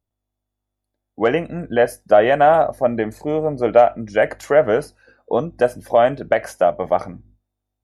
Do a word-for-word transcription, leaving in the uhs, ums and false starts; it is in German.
Wellington lässt Diana von dem früheren Soldaten Jack Travis und dessen Freund Baxter bewachen.